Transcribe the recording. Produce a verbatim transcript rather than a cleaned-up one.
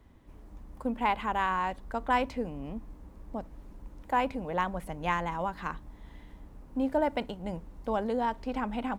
คุณแพรธาราก็ใกล้ถึงหมดใกล้ถึงเวลาหมดสัญญาแล้วอะค่ะนี่ก็เลยเป็นอีกหนึ่งตัวเลือกที่ทำให้ทาง